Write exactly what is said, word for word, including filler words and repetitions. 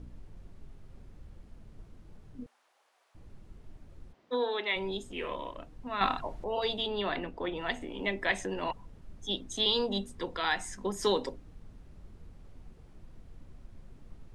そうなんですよ。まあ、お思い出には残りますね。なんかその、ち遅延率とかすごそうと